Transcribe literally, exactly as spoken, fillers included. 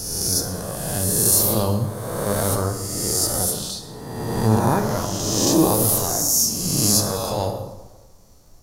and is alone wherever he is present. In the background, two other flags. These are called